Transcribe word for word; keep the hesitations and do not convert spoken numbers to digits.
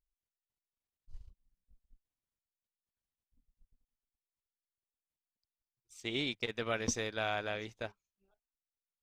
Sí, ¿qué te parece la, la vista?